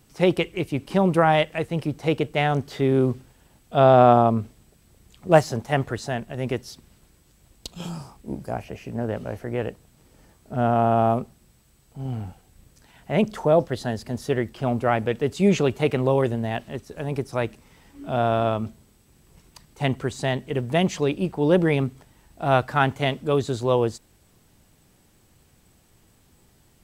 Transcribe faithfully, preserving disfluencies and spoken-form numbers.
take it, if you kiln dry it, I think you take it down to um, less than ten percent. I think it's, oh gosh, I should know that, but I forget it. Uh, hmm. I think twelve percent is considered kiln dry, but it's usually taken lower than that. It's, I think it's like um, ten percent. It eventually, equilibrium uh, content goes as low as